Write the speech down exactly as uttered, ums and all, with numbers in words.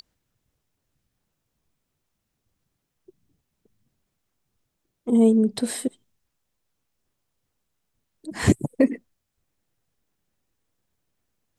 Ai, muito frio.